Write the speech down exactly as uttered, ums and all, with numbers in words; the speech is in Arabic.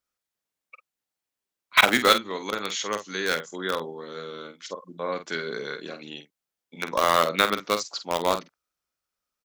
حبيب قلبي والله أنا الشرف ليّا يا أخويا، وإن شاء الله ت يعني نبقى نعمل tasks مع بعض